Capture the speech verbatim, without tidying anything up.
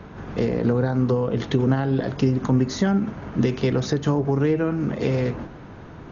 eh, logrando el tribunal adquirir convicción de que los hechos ocurrieron eh,